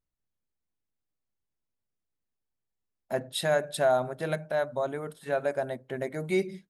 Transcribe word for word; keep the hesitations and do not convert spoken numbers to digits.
अच्छा अच्छा, मुझे लगता है बॉलीवुड से ज्यादा कनेक्टेड है, क्योंकि